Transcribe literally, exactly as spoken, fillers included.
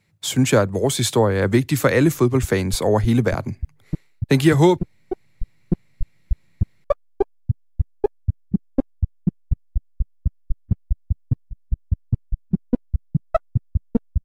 synes jeg, at vores historie er vigtig for alle fodboldfans over hele verden. Den giver håb.